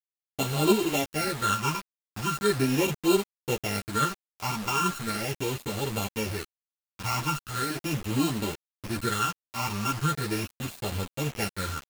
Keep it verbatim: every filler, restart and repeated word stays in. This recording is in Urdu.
پہاڑی علاقہ دہلی جس میں ڈنگر پور کوتاج گنج اور مانس نائر کے شہر واقع ہے۔ راجستھان کے جنوب میں گجرات اور مدھیہ پردیش کی سرحد پر پڑتے ہیں۔